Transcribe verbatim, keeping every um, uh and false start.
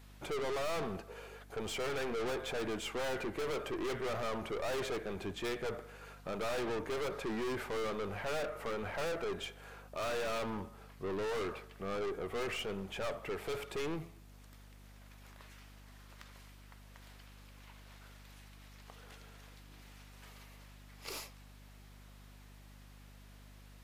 to the land, concerning the which I did swear to give it to Abraham, to Isaac, and to Jacob, and I will give it to you for an inherit for an heritage. I am the Lord. Now, a verse in chapter fifteen.